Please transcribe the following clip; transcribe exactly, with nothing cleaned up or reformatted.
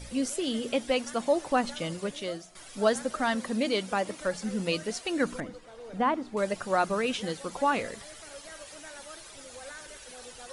You see, it begs the whole question, which is, was the crime committed by the person who made this fingerprint? That is where the corroboration is required.